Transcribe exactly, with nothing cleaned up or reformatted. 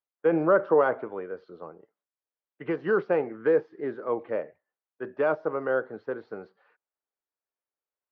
then retroactively this is on you. Because you're saying this is okay. The deaths of American citizens